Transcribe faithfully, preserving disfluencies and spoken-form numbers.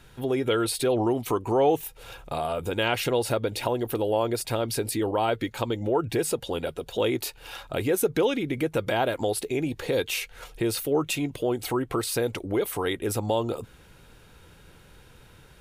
There's still room for growth. Uh, the Nationals have been telling him for the longest time since he arrived, becoming more disciplined at the plate. Uh, he has the ability to get the bat at most any pitch. His fourteen point three percent whiff rate is among